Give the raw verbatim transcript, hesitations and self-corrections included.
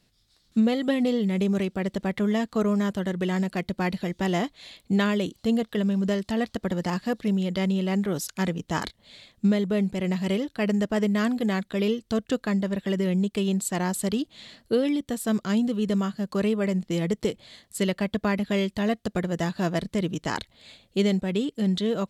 மெல்பர்னில் நடைமுறைப்படுத்தப்பட்டுள்ள corona தொடர்பிலான கட்டுப்பாடுகள் பல நாளை திங்கட்கிழமை முதல் தளர்த்தப்படுவதாக பிரீமியர் டேனியல் ஆண்ட்ரூஸ் அறிவித்தார். மெல்பர்ன் பெருநகரில் கடந்த பதினான்கு நாட்களில் தொற்று கண்டவர்களது எண்ணிக்கையின் சராசரி ஏழு தசம் ஐந்து வீதமாக குறைவடைந்ததை அடுத்து சில கட்டுப்பாடுகள் தளர்த்தப்படுவதாக அவர் தெரிவித்தார். இதன்படி இன்று